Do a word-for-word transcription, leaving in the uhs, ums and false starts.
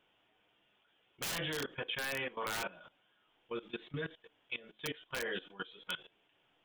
Manager Petr Varada was dismissed and six players were suspended.